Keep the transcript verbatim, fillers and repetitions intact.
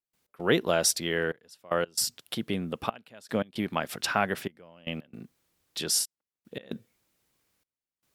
great last year as far as keeping the podcast going, keeping my photography going, and just it,